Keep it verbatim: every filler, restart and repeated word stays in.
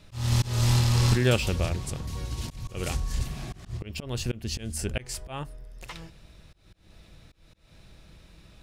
Proszę bardzo. Dobra. Kończono siedem tysięcy expa.